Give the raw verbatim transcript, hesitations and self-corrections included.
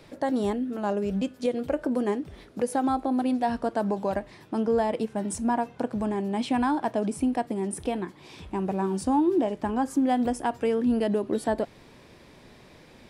Pertanian melalui Ditjen Perkebunan bersama pemerintah Kota Bogor menggelar event Semarak Perkebunan Nasional atau disingkat dengan Skena yang berlangsung dari tanggal sembilan belas April hingga dua puluh satu